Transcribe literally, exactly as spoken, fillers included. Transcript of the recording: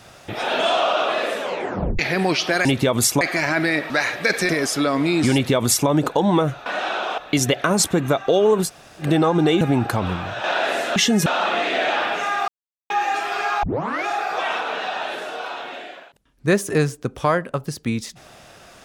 Unity of Islam. Unity of Islamic Ummah is the aspect that all of denominations have in common. This is the part of the speech